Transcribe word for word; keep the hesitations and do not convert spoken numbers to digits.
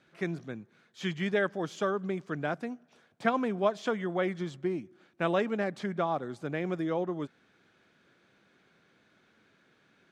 kinsman. Should you therefore serve me for nothing? Tell me, what shall your wages be? Now Laban had two daughters. The name of the older was